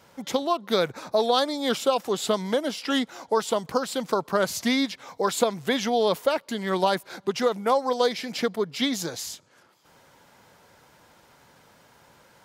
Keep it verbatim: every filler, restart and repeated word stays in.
to look good, aligning yourself with some ministry or some person for prestige or some visual effect in your life, but you have no relationship with Jesus.